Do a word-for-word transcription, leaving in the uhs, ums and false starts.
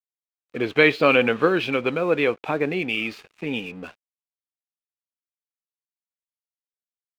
It is based on an inversion of the melody of Paganini's theme.